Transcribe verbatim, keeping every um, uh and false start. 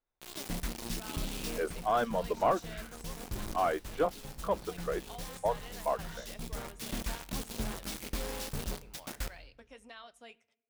If I'm on the march, I just concentrate on marching. Because now it's like